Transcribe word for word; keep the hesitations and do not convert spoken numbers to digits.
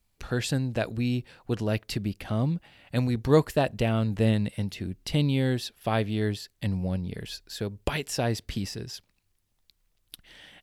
person that we would like to become. And we broke that down then into ten years, five years, and one years. So bite-sized pieces.